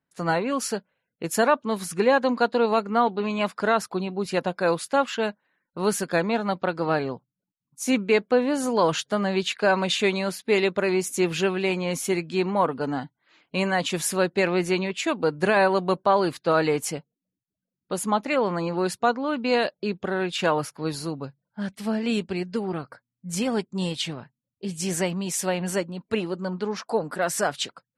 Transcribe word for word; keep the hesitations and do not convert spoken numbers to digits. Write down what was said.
остановился и, царапнув взглядом, который вогнал бы меня в краску, не будь я такая уставшая, высокомерно проговорил. «Тебе повезло, что новичкам еще не успели провести вживление серьги Моргана, иначе в свой первый день учебы драила бы полы в туалете». Посмотрела на него из-под лобья и прорычала сквозь зубы. «Отвали, придурок, делать нечего. Иди займись своим заднеприводным дружком, красавчик.